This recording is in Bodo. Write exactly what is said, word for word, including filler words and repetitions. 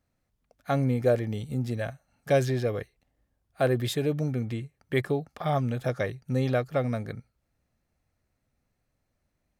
आंनि गारिनि इन्जिनआ गाज्रि जाबाय आरो बिसोरो बुंदों दि बेखौ फाहामनो थाखाय नै लाख रां नांगोन।